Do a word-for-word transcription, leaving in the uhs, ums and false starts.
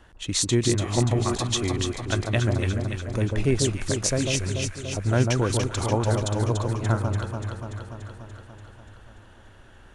She stood in a humble attitude, and Emily, though pierced with vexation, had no choice but to hold out her lovely hand.